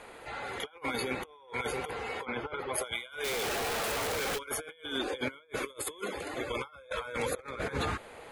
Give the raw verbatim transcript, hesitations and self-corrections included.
Claro, me siento, me siento con esa responsabilidad de, de poder ser el, el nueve de Cruz Azul y pues nada, a demostrarlo en la cancha.